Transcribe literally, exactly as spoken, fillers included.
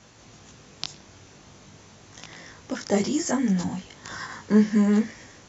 повтори за мной. Угу.